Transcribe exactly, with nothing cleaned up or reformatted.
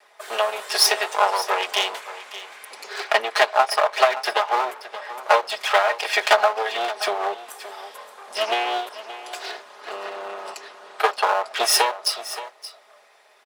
No need to set it all over again. And you can also apply to the whole audio track if you can overlay to delay, um, go to our preset.